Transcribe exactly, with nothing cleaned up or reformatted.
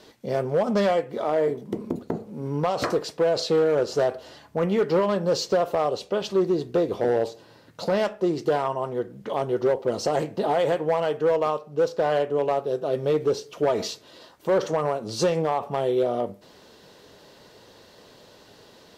And one thing I, I must express here is that when you're drilling this stuff out, especially these big holes, clamp these down on your on your drill press. I, I had one I drilled out, this guy I drilled out, I made this twice. First one went zing off my uh,